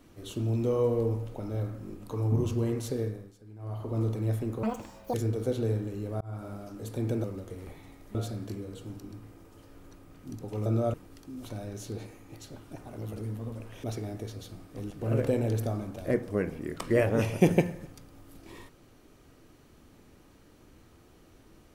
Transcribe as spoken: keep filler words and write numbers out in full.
Su mundo, cuando, como Bruce Wayne, se, se vino abajo cuando tenía cinco años. Desde entonces le, le lleva, está intentando lo que el sentido es un, un poco dando, o sea, es eso. Ahora me perdí un poco, pero básicamente es eso, el ponerte en el estado mental. Eh, pues, yeah.